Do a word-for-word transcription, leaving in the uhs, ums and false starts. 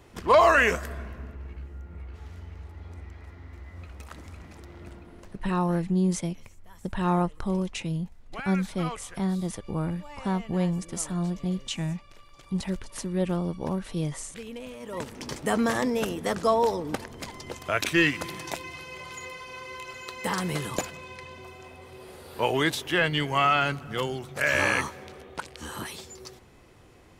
Gloria! The power of music, the power of poetry, to unfix and, as it were, clap wings to solid nature, interprets the riddle of Orpheus. The money, the gold. Aquí. Dámelo. Oh, it's genuine, you old hag.